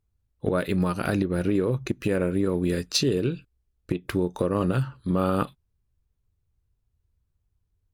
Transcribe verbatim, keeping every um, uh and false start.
wa i mwaka alip aryo ki pyera aryo wiye acel pi two korona ma